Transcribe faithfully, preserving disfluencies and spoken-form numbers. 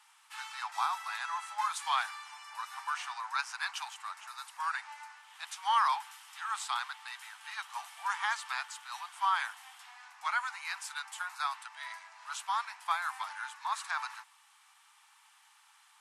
Could be a wildland or forest fire, or a commercial or residential structure that's burning. And tomorrow, your assignment may be a vehicle or hazmat spill and fire. Whatever the incident turns out to be, responding firefighters must have a